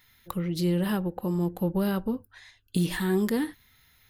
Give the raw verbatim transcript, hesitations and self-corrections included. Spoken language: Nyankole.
kurugirira aha bukomooko bwabo ihanga